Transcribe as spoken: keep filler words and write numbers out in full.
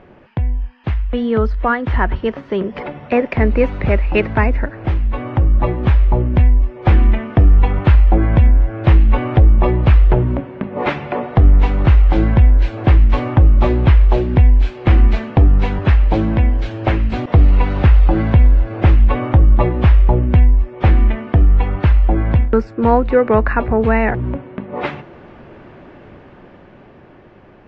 We use fine cut heatsink. It can dissipate heat better. Use small durable copper wire.